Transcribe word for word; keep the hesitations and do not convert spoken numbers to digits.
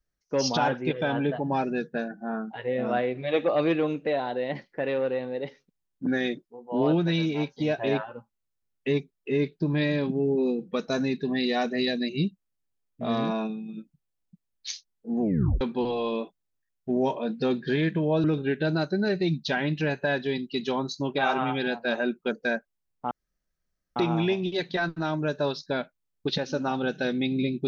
को मार स्टार्क की दिया फैमिली जाता को है। मार देता है, हाँ। अरे हाँ। भाई मेरे को अभी रूंगटे आ रहे हैं, खड़े हो रहे हैं मेरे। नहीं, वो वो बहुत नहीं, खतरनाक एक सीन या था एक यार। एक एक तुम्हें वो, पता नहीं तुम्हें याद है या नहीं, हम्म। आ, वो जब द ग्रेट वॉल लोग रिटर्न आते हैं ना, तो एक जाइंट रहता है जो इनके जॉन स्नो के हाँ आर्मी हाँ में हाँ रहता है, हाँ हेल्प करता है। हाँ हाँ टिंगलिंग हाँ। या क्या नाम रहता है उसका, कुछ ऐसा नाम रहता है, मिंगलिंग